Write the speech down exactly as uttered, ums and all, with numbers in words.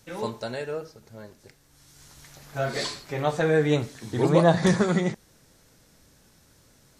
Fontanero, exactamente. Claro, que, que no se ve bien. Ilumina.